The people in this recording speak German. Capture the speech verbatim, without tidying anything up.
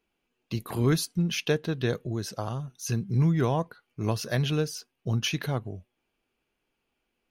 Die größten Städte der U S A sind New York, Los Angeles und Chicago.